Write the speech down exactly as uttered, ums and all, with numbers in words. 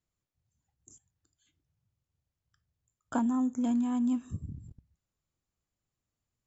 канал для няни